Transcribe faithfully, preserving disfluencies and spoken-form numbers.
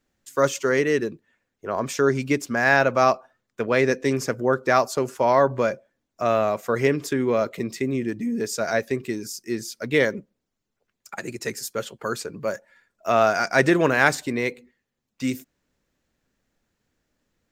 frustrated, and you know, I'm sure he gets mad about the way that things have worked out so far. But uh, for him to uh, continue to do this, I think is is again, I think it takes a special person. But uh, I, I did want to ask you, Nick, do you